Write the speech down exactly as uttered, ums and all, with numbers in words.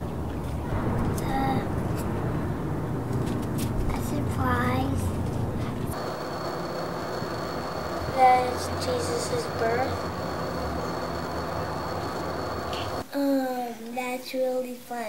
a surprise. That is Jesus' birth. Um, that's really fun.